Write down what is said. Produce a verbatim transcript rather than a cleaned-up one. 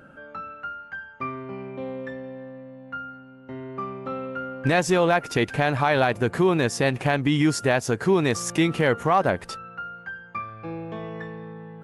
Nasio-Lactate can highlight the coolness and can be used as a coolness skincare product.